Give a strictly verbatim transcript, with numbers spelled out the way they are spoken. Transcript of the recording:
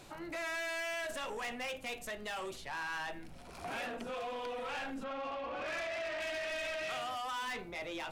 When they takes a notion. Renzo, Renzo, hey! Oh, I'm Eddie.